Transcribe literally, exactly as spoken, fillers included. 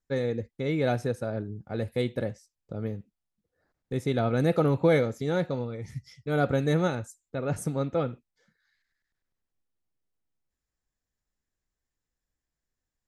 el skate gracias al, al Skate tres también. Sí, sí, lo aprendés con un juego, si no es como que no lo aprendés más, tardás un montón.